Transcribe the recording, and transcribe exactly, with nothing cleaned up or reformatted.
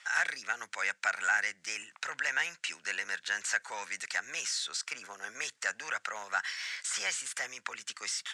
Arrivano poi a parlare del problema in più dell'emergenza Covid che ha messo, scrivono e mette a dura prova sia i sistemi politico-istituzionali